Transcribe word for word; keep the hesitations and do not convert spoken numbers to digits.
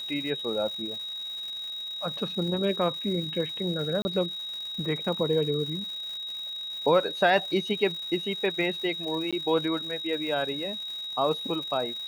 Mysterious हो जाती है। अच्छा, सुनने में काफी इंटरेस्टिंग लग रहा है, मतलब देखना पड़ेगा जरूरी। और शायद इसी के इसी पे बेस्ड एक मूवी बॉलीवुड में भी अभी आ रही है, हाउसफुल फाइव।